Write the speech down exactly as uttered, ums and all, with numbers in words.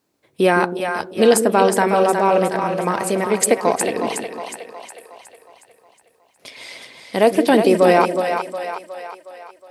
Ja, ja millaista valtaa me ollaan valmiita antamaan esimerkiksi tekoälylle. Rekrytointiin voi